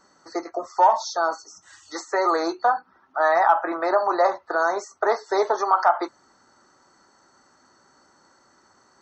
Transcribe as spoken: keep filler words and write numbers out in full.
prefeita com fortes chances de ser eleita, é, a primeira mulher trans prefeita de uma capital.